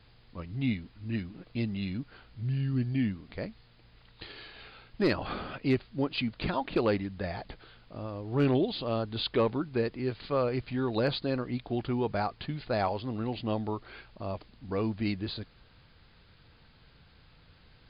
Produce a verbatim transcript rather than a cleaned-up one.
Or new, new, N U, new and new, okay? Now, if once you've calculated that, uh, Reynolds uh, discovered that if uh, if you're less than or equal to about two thousand, the Reynolds number, uh, rho v, this is